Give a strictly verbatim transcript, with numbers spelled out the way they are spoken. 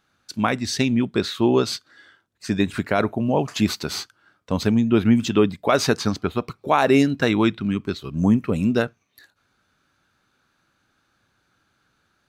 mais de cem mil pessoas que se identificaram como autistas. Então, saímos em dois mil e vinte e dois de quase setecentas pessoas para quarenta e oito mil pessoas. Muito ainda.